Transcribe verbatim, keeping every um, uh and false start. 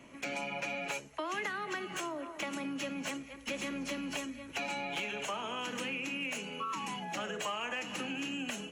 போடாமல் போட்ட மஞ்சம் ஜம் ஜம் ஜம் ஜம் இரு பார்வை அது பாடட்டும்